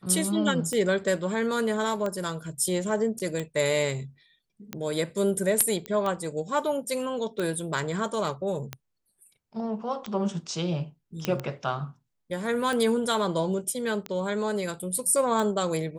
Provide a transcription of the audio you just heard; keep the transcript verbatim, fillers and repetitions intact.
음, 칠순잔치 이럴 때도 할머니, 할아버지랑 같이 사진 찍을 때 뭐 예쁜 드레스 입혀가지고 화동 찍는 것도 요즘 많이 하더라고. 어, 그것도 너무 좋지. 음. 귀엽겠다. 이게 할머니 혼자만 너무 튀면 또 할머니가 좀 쑥스러워한다고